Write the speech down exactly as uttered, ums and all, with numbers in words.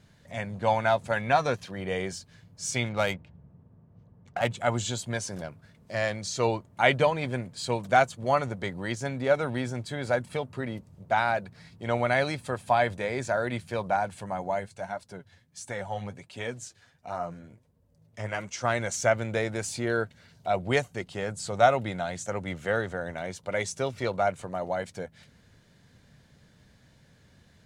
and going out for another three days seemed like I, I was just missing them. And so I don't even, so that's one of the big reasons. The other reason too is I'd feel pretty bad. You know, when I leave for five days, I already feel bad for my wife to have to stay home with the kids. Um, and I'm trying a seven day this year uh, with the kids. So that'll be nice. That'll be very, very nice. But I still feel bad for my wife to